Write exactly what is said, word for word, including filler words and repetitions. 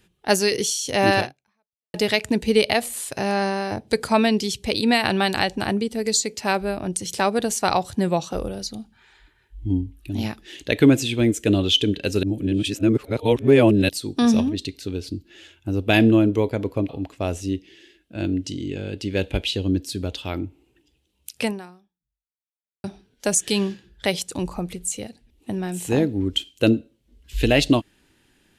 Also ich äh, okay. direkt eine P D F äh, bekommen, die ich per E-Mail an meinen alten Anbieter geschickt habe. Und ich glaube, das war auch eine Woche oder so. Hm, genau. Ja. Da kümmert sich übrigens, genau, das stimmt. Also den ist zu, ist auch wichtig zu wissen. Also beim neuen Broker bekommt um quasi ähm, die, äh, die Wertpapiere mit zu übertragen. Genau. Das ging recht unkompliziert in meinem Fall. Sehr gut. Dann vielleicht noch